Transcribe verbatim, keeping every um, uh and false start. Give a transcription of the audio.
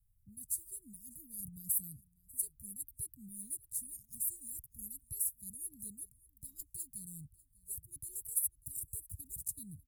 مےٚ چھُ یہِ ناگوار باسان زِ پروڈکٹٕک مٲلک چھُ اَسہِ یتھ پروڈکٹس فروغ دِنُک توقع کران یتھ متعلق اَسہِ کانٛہہ تہِ خبر چھنہٕ۔